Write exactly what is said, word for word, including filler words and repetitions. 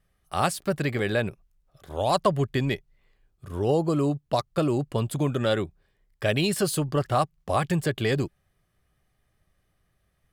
ఆస్పత్రికి వెళ్ళాను, రోత పుట్టింది. రోగులు పక్కలు పంచుకుంటున్నారు, కనీస శుభ్రత పాటించట్లేదు.